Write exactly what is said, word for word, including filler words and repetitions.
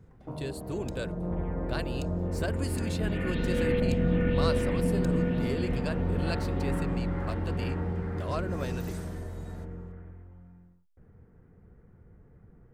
చేస్తూ ఉంటారు, కానీ సర్వీస్ విషయానికి వచ్చేసరికి మా సమస్యలను తేలికగా నిర్లక్ష్యం చేసే మీ పద్ధతి దారుణమైనది.